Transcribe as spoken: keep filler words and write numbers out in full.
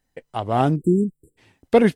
avanti per